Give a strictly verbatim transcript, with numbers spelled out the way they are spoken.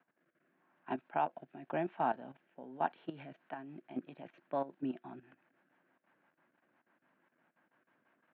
I'm proud of my grandfather for what he has done, and it has spurred me on.